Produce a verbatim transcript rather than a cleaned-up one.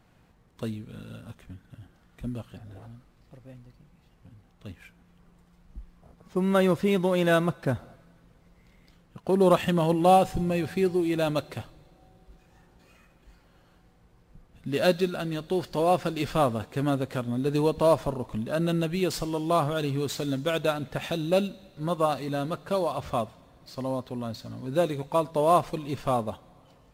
طيب أكمل. كم باقي على أربعين دقيقة؟ طيب. ثم يفيض إلى مكة. يقول رحمه الله ثم يفيض إلى مكة لأجل أن يطوف طواف الإفاضة كما ذكرنا الذي هو طواف الركن، لأن النبي صلى الله عليه وسلم بعد أن تحلل مضى إلى مكة وأفاض صلوات الله وسلامه، وذلك قال طواف الإفاضة.